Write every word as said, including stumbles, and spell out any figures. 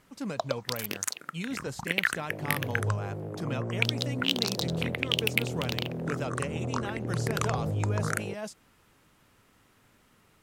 Ultimate no-brainer. Use the Stamps dot com mobile app to mail everything you need to keep your business running with up to eighty-nine percent off U S P S